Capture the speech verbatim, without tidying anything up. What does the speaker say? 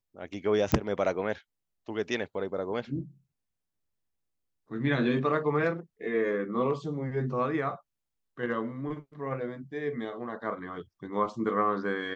Aquí, ¿qué voy a hacerme para comer? ¿Tú qué tienes por ahí para comer? Pues mira, yo hoy para comer eh, no lo sé muy bien todavía, pero muy probablemente me haga una carne hoy. Tengo bastantes ganas de,